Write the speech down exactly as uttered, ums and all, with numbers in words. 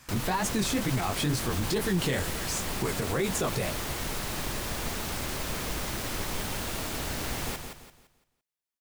and fastest shipping options from different carriers with the rates update.